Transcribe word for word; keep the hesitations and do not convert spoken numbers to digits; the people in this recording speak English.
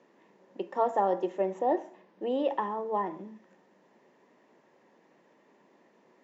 Because our differences, we are one.